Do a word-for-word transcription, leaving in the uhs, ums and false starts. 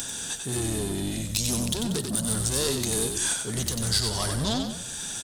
Guillaume deux, Bethmann-Hollweg, l'état-major allemand,